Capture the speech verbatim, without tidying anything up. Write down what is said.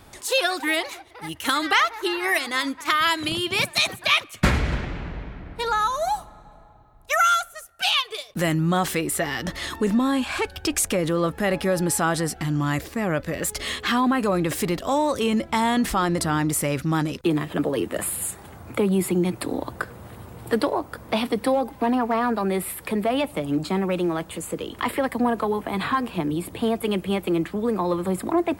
Children, you come back here and untie me this instant! Hello? You're all suspended! Then Muffy said, with my hectic schedule of pedicures, massages, and my therapist, how am I going to fit it all in and find the time to save money? You're not gonna believe this. They're using the dog. The dog. They have the dog running around on this conveyor thing, generating electricity. I feel like I want to go over and hug him. He's panting and panting and drooling all over the place. Why don't they